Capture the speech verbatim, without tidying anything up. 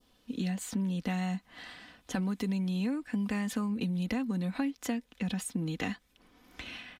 이었습니다. 잠 못 드는 이유 강다솜입니다. 문을 활짝 열었습니다.